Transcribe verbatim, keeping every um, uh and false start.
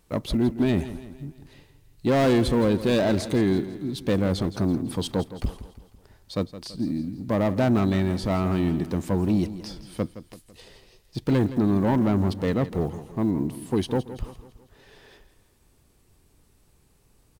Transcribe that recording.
absolut med. Jag är ju så att jag älskar ju spelare som kan få stopp. Så att bara av den anledningen så är han ju en liten favorit. För att det spelar inte någon roll vem han spelar på. Han får ju stopp.